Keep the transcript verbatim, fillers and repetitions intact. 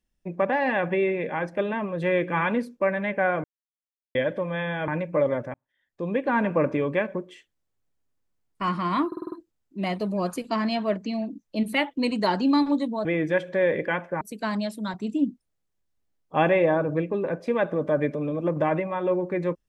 पता है अभी आजकल ना मुझे कहानी पढ़ने का है, तो मैं कहानी पढ़ रहा था। तुम भी कहानी पढ़ती हो क्या कुछ? हाँ हाँ। मैं तो बहुत सी कहानियां पढ़ती हूँ। इनफैक्ट मेरी दादी माँ मुझे बहुत अभी जस्ट एक आध कहा। सी कहानियां सुनाती थी। अरे यार, बिल्कुल अच्छी बात बता दी तुमने। मतलब दादी माँ लोगों के जो